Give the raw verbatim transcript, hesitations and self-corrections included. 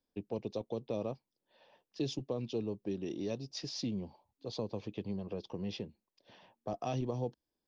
Ripoto tsa kotara tse supang tswelopele ya ditshisinyo tsa South African Human Rights Commission. Baahi ba ho